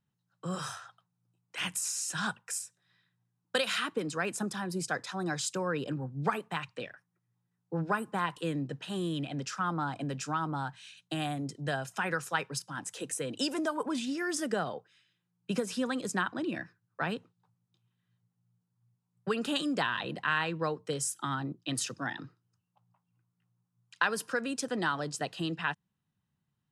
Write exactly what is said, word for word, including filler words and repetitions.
ugh, that sucks. But it happens, right? Sometimes we start telling our story and we're right back there. We're right back in the pain and the trauma and the drama, and the fight or flight response kicks in, even though it was years ago, because healing is not linear, right? When Cain died, I wrote this on Instagram. I was privy to the knowledge that Cain passed